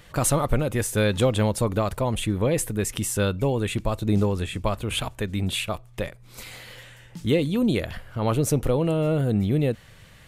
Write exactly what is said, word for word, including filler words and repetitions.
Casa mea pe net este george moțoc punct com și vă este deschisă douăzeci și patru din douăzeci și patru, șapte din șapte. E iunie, am ajuns împreună în iunie.